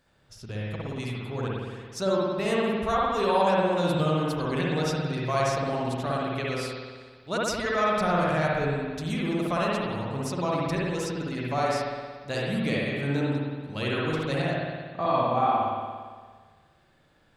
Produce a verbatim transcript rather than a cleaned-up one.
today. A couple of these recorded. So, Dan, we probably all had one of those moments where we didn't listen to the advice someone was trying to give us. Let's hear about a time it happened to you in the financial world when somebody didn't listen to the advice that you gave and then later wished they had. Oh, wow.